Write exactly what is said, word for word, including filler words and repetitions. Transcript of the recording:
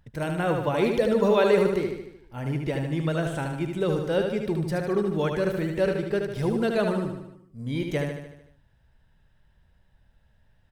मित्रांना वाईट अनुभव आले होते आणि त्यांनी मला सांगितलं होतं की तुमच्याकडून वॉटर फिल्टर विकत घेऊ नका म्हणून. मी त्या